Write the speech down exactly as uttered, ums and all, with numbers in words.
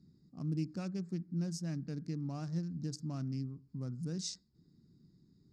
America के fitness centre के माहिर जिस्मानी वर्जिश